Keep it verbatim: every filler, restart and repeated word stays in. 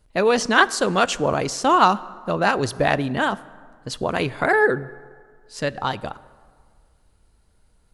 It was not so much what I saw, though that was bad enough, as what I heard, said Iga.